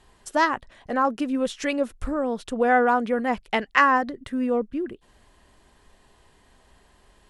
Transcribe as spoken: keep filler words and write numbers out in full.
that, and I'll give you a string of pearls to wear around your neck and add to your beauty.